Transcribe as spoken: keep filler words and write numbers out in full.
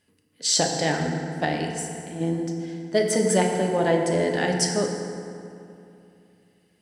shutdown phase. And that's exactly what I did. I took